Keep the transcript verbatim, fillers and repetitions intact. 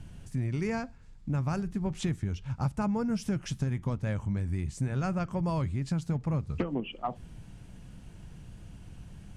στην Ηλία να βάλετε υποψήφιος. Αυτά μόνο στο εξωτερικό τα έχουμε δει. Στην Ελλάδα ακόμα όχι. Είσαστε ο πρώτος.